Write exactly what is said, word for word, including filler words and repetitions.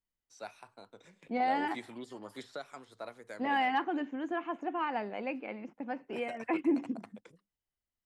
الصحة. يعني لو في انا فلوس ومفيش صحة مش هتعرفي لا، تعملي يعني حاجة. اخد الفلوس اروح اصرفها على العلاج، يعني استفدت ايه يعني؟